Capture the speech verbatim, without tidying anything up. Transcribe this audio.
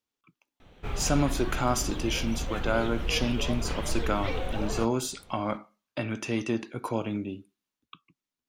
Some of the cast additions were direct changings of the guard, and those are annotated accordingly.